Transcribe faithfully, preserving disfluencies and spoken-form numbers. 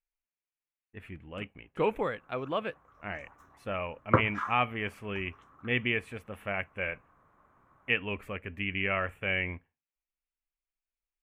If you'd like me to. Go for it. I would love it. All right. So, I mean, obviously, maybe it's just the fact that it looks like a D D R thing.